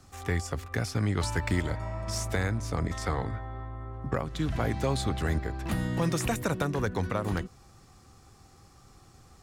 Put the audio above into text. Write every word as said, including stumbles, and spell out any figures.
Taste of Casamigos Tequila stands on its own. Brought to you by those who drink it. Cuando estás tratando de comprar una